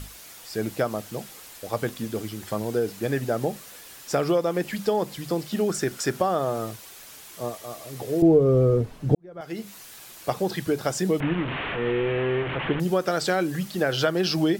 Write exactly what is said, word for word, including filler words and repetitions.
C'est le cas maintenant. On rappelle qu'il est d'origine finlandaise, bien évidemment. C'est un joueur d'un mètre quatre-vingt-dix, quatre-vingts kilos. C'est, c'est pas un, un, un gros, euh, gros gabarit. Par contre, il peut être assez mobile. Et parce que au niveau international, lui qui n'a jamais joué,